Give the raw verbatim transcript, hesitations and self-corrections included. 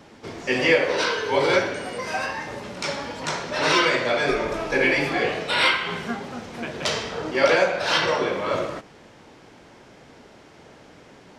El Hierro, corre. Muy bien, Pedro, Tenerife. Y ahora un problema.